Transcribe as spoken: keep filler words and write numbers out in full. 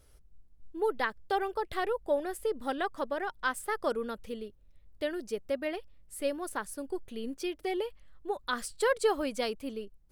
ମୁଁ ଡାକ୍ତରଙ୍କଠାରୁ କୌଣସି ଭଲ ଖବର ଆଶା କରୁନଥିଲି, ତେଣୁ ଯେତେବେଳେ ସେ ମୋ ଶାଶୁଙ୍କୁ କ୍ଲିନ୍ ଚିଟ୍ ଦେଲେ, ମୁଁ ଆଶ୍ଚର୍ଯ୍ୟ ହୋଇଯାଇଥିଲି।